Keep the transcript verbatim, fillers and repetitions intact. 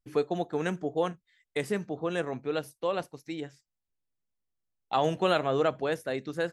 fue como que un empujón. Ese empujón le rompió las, todas las costillas, aún con la armadura puesta. Y tú sabes